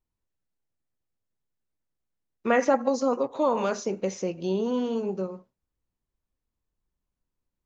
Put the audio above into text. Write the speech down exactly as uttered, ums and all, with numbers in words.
Mas abusando como? Assim, perseguindo?